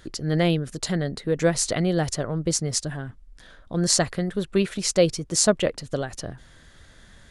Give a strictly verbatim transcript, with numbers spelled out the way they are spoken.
and the name of the tenant who addressed any letter on business to her. On the second was briefly stated the subject of the letter.